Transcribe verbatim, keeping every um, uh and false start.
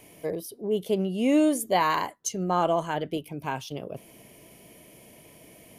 We can use that to model how to be compassionate with